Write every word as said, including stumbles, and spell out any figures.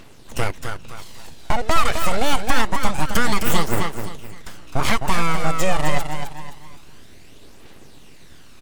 امبارح في الليل لعبة الإقامة تزيد وحتى مدير